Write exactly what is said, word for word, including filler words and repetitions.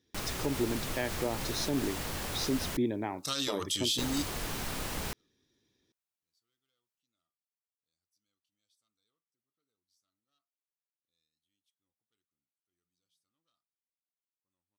to complement aircraft assembly have since been announced by the company.